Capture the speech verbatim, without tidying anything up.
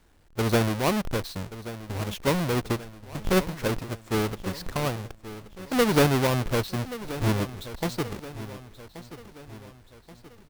There was only one person who had a strong motive and perpetrated a fraud of this kind, and there was only one person who it was possible.